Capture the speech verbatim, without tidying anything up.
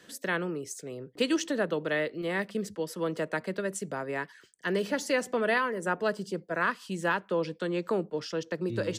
stranu myslím, keď už teda dobre, nejakým spôsobom ťa takéto veci bavia a necháš si aspoň reálne zaplatiť tie prachy za to, že to niekomu pošleš, tak mi to mm. ešte